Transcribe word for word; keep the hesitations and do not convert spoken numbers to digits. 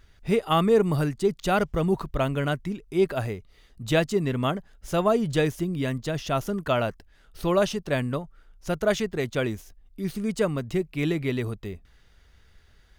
हे आमेर महलचे चार प्रमुख प्रांगणातील एक आहे, ज्याचे निर्माण सवाई जय सिंग यांच्या शासनकाळात सोळाशे त्र्याण्णऊ सतराशे त्रेचाळीस इसवीच्या मध्ये केले गेले होते.